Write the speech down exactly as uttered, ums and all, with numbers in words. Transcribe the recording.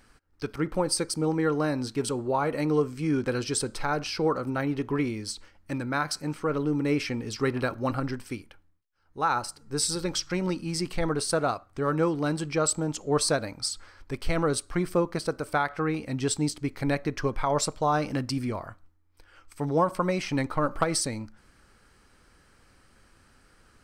The three point six millimeter lens gives a wide angle of view that is just a tad short of ninety degrees, and the max infrared illumination is rated at one hundred feet. Last, this is an extremely easy camera to set up. There are no lens adjustments or settings. The camera is pre-focused at the factory and just needs to be connected to a power supply and a D V R. For more information and current pricing,